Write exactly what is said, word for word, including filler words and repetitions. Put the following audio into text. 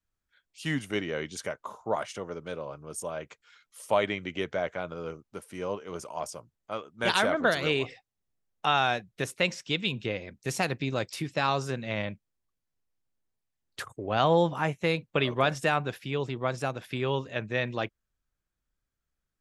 huge video. He just got crushed over the middle and was like fighting to get back onto the, the field. It was awesome. Uh, yeah, I remember a uh this Thanksgiving game. This had to be like two thousand twelve, I think. But he okay. runs down the field. He runs down the field, and then like